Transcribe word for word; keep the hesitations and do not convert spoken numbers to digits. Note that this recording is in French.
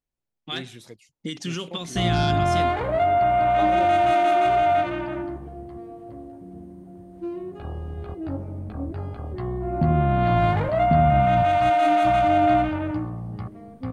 Ouais. Et je serais Et toujours penser que... à l'ancienne.